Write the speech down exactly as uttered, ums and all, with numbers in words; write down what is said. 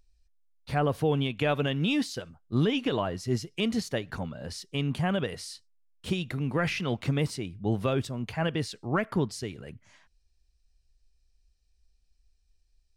California Governor Newsom legalizes interstate commerce in cannabis. Key congressional committee will vote on cannabis record sealing.